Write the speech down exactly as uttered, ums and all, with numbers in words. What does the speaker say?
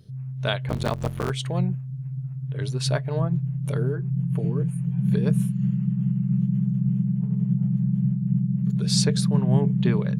That comes out the first one. There's the second one, third, fourth, fifth. But the sixth one won't do it.